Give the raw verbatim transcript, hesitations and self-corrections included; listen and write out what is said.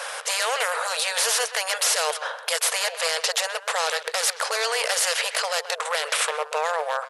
The owner who uses the thing himself gets the advantage in the product as clearly as if he collected rent from a borrower.